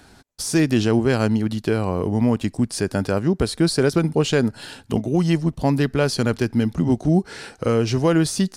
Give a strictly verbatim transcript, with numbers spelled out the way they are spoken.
c'est déjà ouvert, amis auditeurs, au moment où tu écoutes cette interview, parce que c'est la semaine prochaine. Donc, grouillez-vous de prendre des places, il y en a peut-être même plus beaucoup. Euh, je vois le site